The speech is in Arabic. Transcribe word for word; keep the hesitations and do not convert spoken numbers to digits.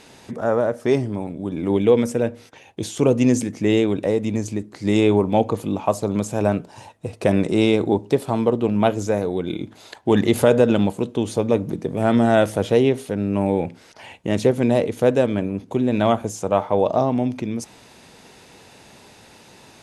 يبقى بقى فهم، وال- واللي هو مثلا الصورة دي نزلت ليه، والآية دي نزلت ليه، والموقف اللي حصل مثلا كان ايه، وبتفهم برضو المغزى وال... والإفادة اللي المفروض توصل لك بتفهمها. فشايف انه يعني شايف انها إفادة من كل النواحي الصراحة. واه ممكن مثلا